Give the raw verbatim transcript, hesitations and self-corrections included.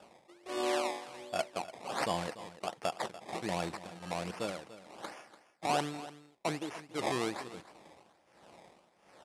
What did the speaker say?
Uh, not side, but that applies down the minor third. Um, and this, this is